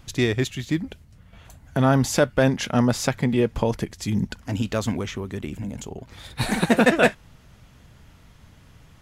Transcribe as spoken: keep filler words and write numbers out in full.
Year history student. And I'm Seb Bench. I'm a second year politics student. And he doesn't wish you a good evening at all.